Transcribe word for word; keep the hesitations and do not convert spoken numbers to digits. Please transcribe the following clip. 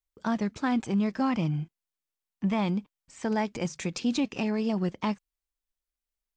other plants in your garden. Then, select a strategic area with X